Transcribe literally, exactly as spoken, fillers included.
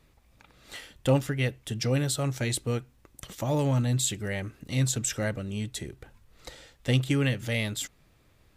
Don't forget to join us on Facebook, follow on Instagram, and subscribe on YouTube. Thank you in advance